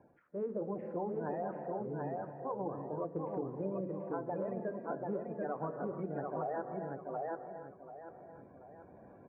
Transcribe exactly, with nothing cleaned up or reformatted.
fez alguns shows na época, na época, por favor, falou aquele showzinho, a galera ainda não sabia que era rock naquela época, naquela época, naquela época.